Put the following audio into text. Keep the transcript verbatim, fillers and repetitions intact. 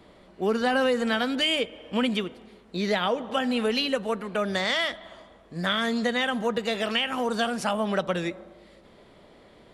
ஒரு தடவை இது நடந்து முடிஞ்சு போச்சு. இதை அவுட் பண்ணி வெளியில் போட்டுவிட்டோன்னே நான் இந்த நேரம் போட்டு கேட்குற நேரம் ஒரு தரம் சாபம் விடப்படுது.